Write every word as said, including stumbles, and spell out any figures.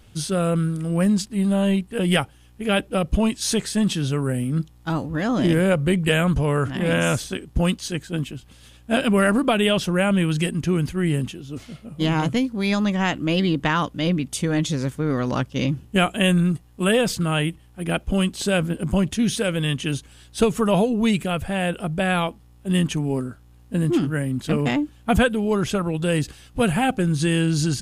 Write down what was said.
Um, Wednesday night, uh, yeah, we got uh, zero point six inches of rain. Oh, really? Yeah, big downpour. Nice. Yeah, zero point six inches. Uh, where everybody else around me was getting two and three inches. Of, uh, yeah, I think we only got maybe about maybe two inches if we were lucky. Yeah, and last night I got zero point seven, zero point two seven inches. So for the whole week I've had about an inch of water, an inch hmm. of rain. So okay. I've had the water several days. What happens is, is